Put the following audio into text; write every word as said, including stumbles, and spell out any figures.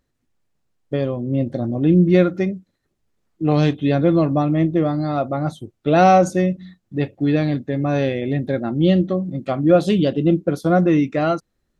pero mientras no le invierten, los estudiantes normalmente van a, van a sus clases, descuidan el tema del entrenamiento. En cambio, así ya tienen personas dedicadas